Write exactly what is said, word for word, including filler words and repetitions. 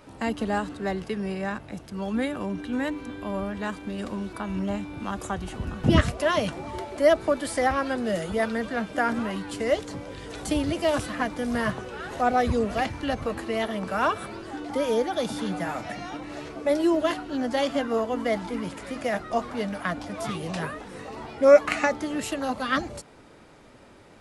Jeg har lært veldig mye etter mor mi og onkelen min, og lært mye om gamle mattradisjoner. Bjerkreim, der produserer vi mye, men blant annet mye kjøtt. Tidligere så hadde vi, var det jordeple på hver en gard. Det er det ikke i dag. Men jordeplene de har vært veldig viktige opp gjennom alle tidene. Nå hadde du ikke noe annet.